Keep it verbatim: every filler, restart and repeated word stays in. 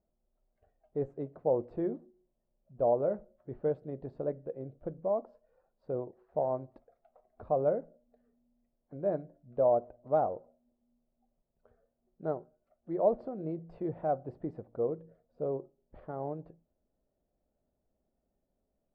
is equal to dollar. We first need to select the input box, so font color, and then dot val. Now we also need to have this piece of code, so pound